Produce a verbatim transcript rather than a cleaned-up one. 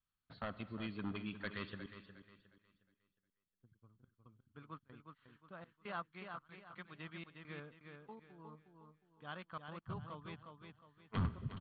साथ ही पूरी जिंदगी कटे चली। बिल्कुल बिल्कुल। तो ऐसे आपके आपके मुझे भी प्यारे कौवे दो कौवे